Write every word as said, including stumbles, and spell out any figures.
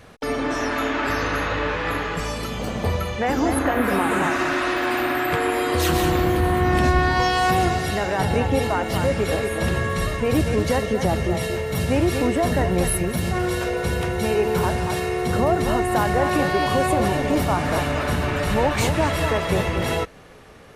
मैं हूँ स्कंदमाता। नवरात्रि के पांचवें दिवस मेरी पूजा की जाती है। मेरी पूजा करने से मेरे भक्त घोर भवसागर के दुखों से मुक्ति पाकर मोक्ष प्राप्त करते हैं।